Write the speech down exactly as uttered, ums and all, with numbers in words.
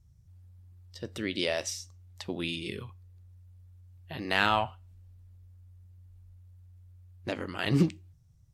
to three D S to Wii U. And now, never mind.